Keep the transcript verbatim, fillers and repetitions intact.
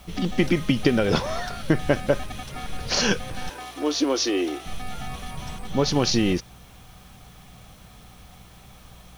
ピッピッピッピ言ってんだけどもしもしもしもし